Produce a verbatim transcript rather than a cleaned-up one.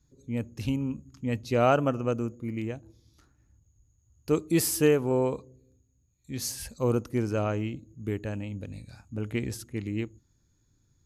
या तीन या चार मरतबा दूध पी लिया तो इससे वो इस औरत की रज़ाई बेटा नहीं बनेगा, बल्कि इसके लिए